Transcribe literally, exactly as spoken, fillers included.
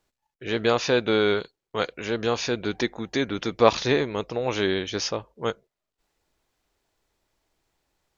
J'ai bien fait de, ouais, j'ai bien fait de t'écouter, de te parler. Maintenant, j'ai, j'ai ça. Ouais.